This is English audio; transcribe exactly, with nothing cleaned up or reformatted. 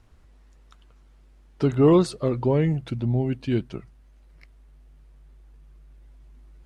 The girls are going to the movie theatre.